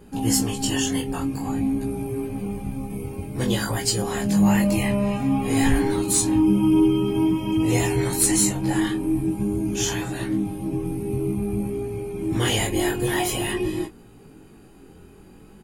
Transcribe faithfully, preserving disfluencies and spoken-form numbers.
безмятежный покой. Мне хватило отваги вернуться, вернуться сюда живым. Моя биография